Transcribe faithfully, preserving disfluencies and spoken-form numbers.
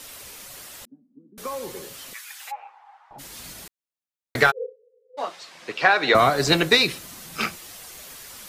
Gold is. I got what? The caviar is in the beef.